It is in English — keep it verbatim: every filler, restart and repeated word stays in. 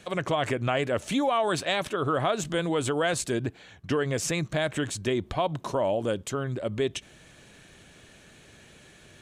eleven o'clock at night, a few hours after her husband was arrested during a Saint Patrick's Day pub crawl that turned a bit